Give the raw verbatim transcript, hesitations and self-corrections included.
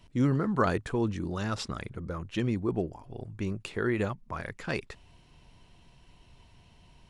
You remember I told you last night about Jimmy Wibblewobble being carried up by a kite.